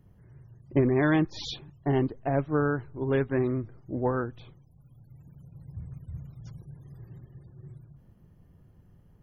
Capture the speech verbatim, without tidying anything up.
inerrant and ever-living Word.